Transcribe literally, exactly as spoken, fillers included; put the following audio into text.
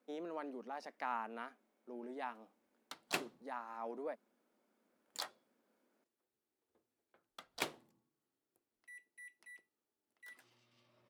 นี้มันวันหยุดราชการนะรู้หรือยังหยุดยาวด้วย